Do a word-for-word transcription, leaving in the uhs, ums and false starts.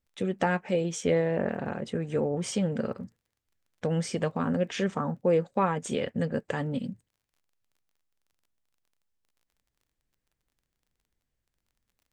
就是搭配一些呃就油性的东西的话，那个脂肪会化解那个单宁。